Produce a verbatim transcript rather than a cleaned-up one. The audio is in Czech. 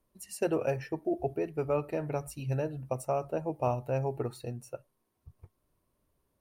Zákazníci se do e-shopu opět ve velkém vrací hned dvacátého pátého prosince.